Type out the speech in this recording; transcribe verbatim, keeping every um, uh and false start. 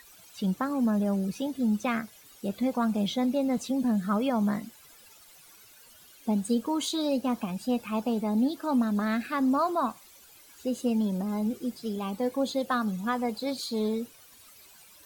请帮我们留五星评价，也推广给身边的亲朋好友们。本集故事要感谢台北的 Nico 妈妈和 Momo， 谢谢你们一直以来对故事爆米花的支持。